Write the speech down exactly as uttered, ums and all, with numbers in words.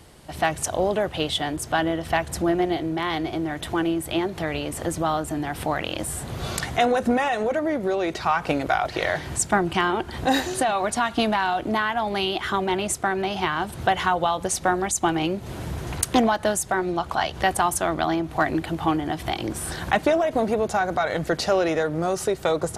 affects older patients, but it affects women and men in their twenties and thirties as well as in their forties. And with men, what are we really talking about here? Sperm count. So we're talking about not only how many sperm they have, but how well the sperm are swimming and what those sperm look like. That's also a really important component of things. I feel like when people talk about infertility, they're mostly focused